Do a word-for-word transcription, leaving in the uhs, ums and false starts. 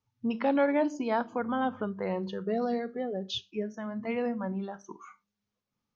Nicanor García forma la frontera entre Bel Air Village y el cementerio de Manila Sur.